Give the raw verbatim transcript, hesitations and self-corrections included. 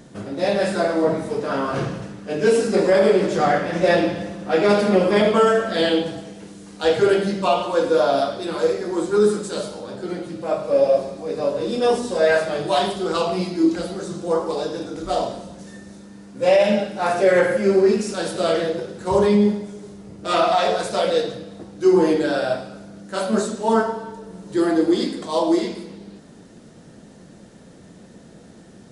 And then I started working full time on it. And this is the revenue chart. And then I got to November and I couldn't keep up with, uh, you know, it, it was really successful. I couldn't keep up uh, with all the emails, so I asked my wife to help me do customer support while I did the development. Then, after a few weeks, I started coding. Uh, I, I started doing uh, customer support during the week, all week.